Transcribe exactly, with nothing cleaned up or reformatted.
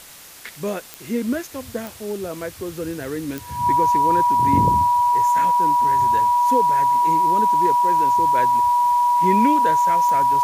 But he messed up that whole uh, micro-zoning arrangement because he wanted to be a Southern president so badly. He wanted to be a president so badly. He knew that South South just